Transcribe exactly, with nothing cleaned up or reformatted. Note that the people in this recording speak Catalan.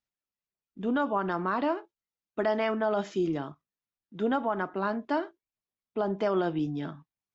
D'una bona mare, preneu-ne la filla; d'una bona planta, planteu la vinya.